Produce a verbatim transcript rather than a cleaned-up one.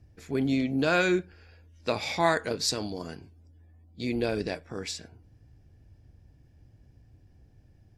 When you know the heart of someone, you know that person.